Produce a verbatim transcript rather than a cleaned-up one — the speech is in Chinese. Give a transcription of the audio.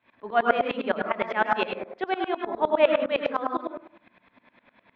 不过最近有他的消息，这位利物浦后卫因为超速